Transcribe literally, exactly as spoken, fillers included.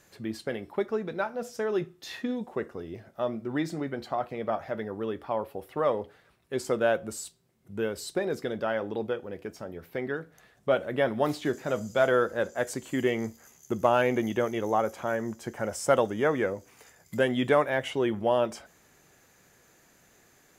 to be spinning quickly, but not necessarily too quickly. Um, the reason we've been talking about having a really powerful throw is so that the, the spin is going to die a little bit when it gets on your finger. But again, once you're kind of better at executing the bind and you don't need a lot of time to kind of settle the yo-yo, then you don't actually want